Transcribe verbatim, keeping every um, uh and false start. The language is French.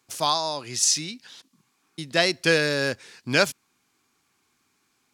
fort ici, d'être euh, neuf.